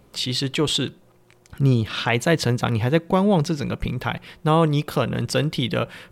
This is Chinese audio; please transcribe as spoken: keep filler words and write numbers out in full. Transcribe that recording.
其实就是你还在成长，你还在观望这整个平台，然后你可能整体的